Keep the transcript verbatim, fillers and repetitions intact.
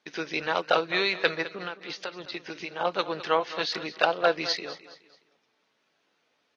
longitudinal d'àudio i també d'una pista longitudinal de control facilitant l'edició.